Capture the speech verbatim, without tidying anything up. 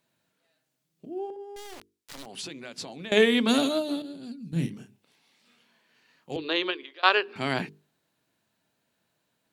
Ooh, come on, sing that song. Naaman, Naaman. Oh, Naaman, you got it? All right.